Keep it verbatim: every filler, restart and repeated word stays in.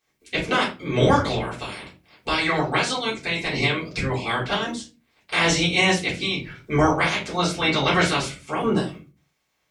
if not more glorified, by your resolute faith in him through hard times, as he is if he miraculously delivers us from them.